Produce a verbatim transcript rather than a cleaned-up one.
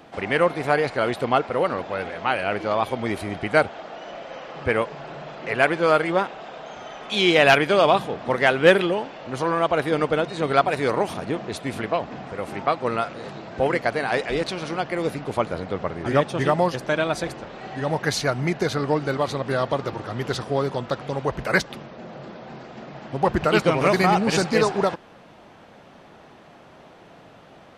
Primero Ortiz Arias, que lo ha visto mal, pero bueno, lo puede ver mal. El árbitro de abajo es muy difícil pitar. Pero el árbitro de arriba y el árbitro de abajo, porque al verlo, no solo no le ha parecido no penalti, sino que le ha parecido roja. Yo estoy flipado, pero flipado con la pobre Catena. Había hecho Osasuna creo que cinco faltas en todo el partido. Diga, hecho, digamos, sí, esta era la sexta. Digamos que si admites el gol del Barça en la primera parte, porque admites el juego de contacto, no puedes pitar esto. No puedes pitar y esto, porque roja, no tiene ningún sentido. Es, es... Una...